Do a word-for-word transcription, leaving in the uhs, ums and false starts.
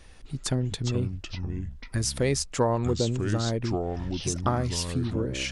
He turned to me, his face drawn with anxiety, his eyes feverish.